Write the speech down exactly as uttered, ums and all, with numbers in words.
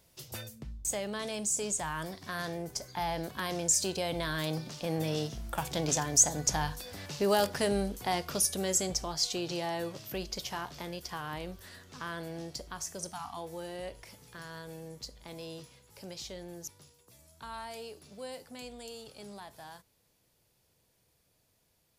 So my name's Suzanne and um, I'm in Studio nine in the Craft and Design Centre. We welcome uh, customers into our studio, free to chat anytime and ask us about our work and any commissions. I work mainly in leather.